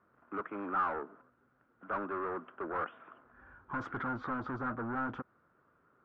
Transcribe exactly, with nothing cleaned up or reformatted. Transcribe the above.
Looking now down the road to the worst. Hospital sources at the water